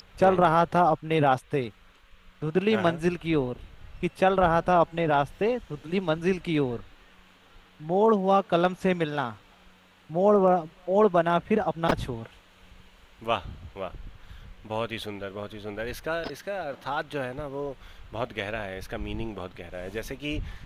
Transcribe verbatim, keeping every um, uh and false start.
चल हम्म। रहा था अपने रास्ते धुंधली हाँ हाँ। मंजिल की ओर। कि चल रहा था अपने रास्ते धुंधली मंजिल की ओर। मोड़ हुआ कलम से मिलना। मोड़ व- मोड़ बना फिर अपना छोर। वाह वाह, बहुत ही सुंदर, बहुत ही सुंदर। इसका इसका अर्थात जो है ना वो बहुत गहरा है, इसका मीनिंग बहुत गहरा है। जैसे कि